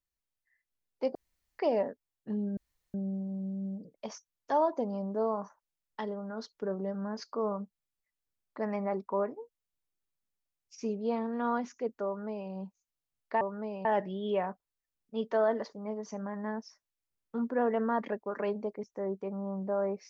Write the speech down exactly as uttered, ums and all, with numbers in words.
Te cuento que mm, mm, he estado teniendo algunos problemas con, con el alcohol. Si bien no es que tome, tome cada día ni todos los fines de semana, un problema recurrente que estoy teniendo es